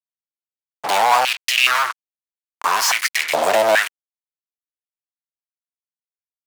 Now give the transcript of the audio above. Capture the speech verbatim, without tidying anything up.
電話行ってるよ。高速て眠れない。